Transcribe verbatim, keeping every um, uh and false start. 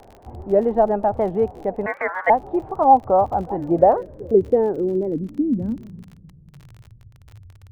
Il y a le jardin partagé qui a fait le qui fera encore un peu de débat. Mais ça, on a l'habitude, hein.